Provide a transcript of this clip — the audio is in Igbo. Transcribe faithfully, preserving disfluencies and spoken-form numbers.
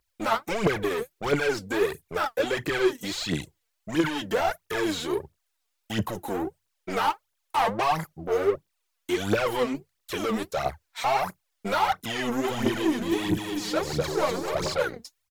na mgbede Wednesday na elekere isii mmiri ga-ezo. Ikuku na agba bụ eleven kilometers ha na iru mmiri dị seventy-one percent.